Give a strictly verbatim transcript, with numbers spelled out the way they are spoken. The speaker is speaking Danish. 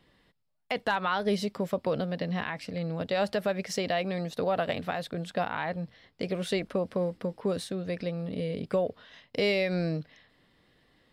at der er meget risiko forbundet med den her aktie lige nu. Og det er også derfor, at vi kan se, at der er ikke nogen investorer, der rent faktisk ønsker at eje den. Det kan du se på, på, på kursudviklingen øh, i går. Øhm,